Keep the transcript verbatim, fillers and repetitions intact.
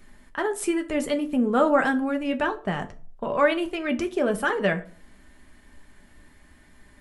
I don't see that there's anything low or unworthy about that, or anything ridiculous either.